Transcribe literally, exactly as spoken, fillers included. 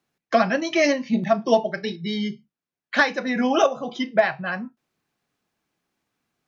ก่อนหน้านี้แกเห็นทำตัวปกติดีใครจะไปรู้ล่ะว่าเขาคิดแบบนั้น